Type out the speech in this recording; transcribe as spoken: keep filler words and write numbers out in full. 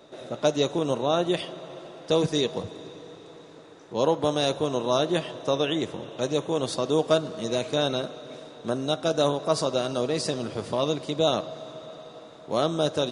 فقد يكون الراجح توثيقه، وربما يكون الراجح تضعيفه. قد يكون صدوقا إذا كان من نقده قصد أنه ليس من الحفاظ الكبار. وأما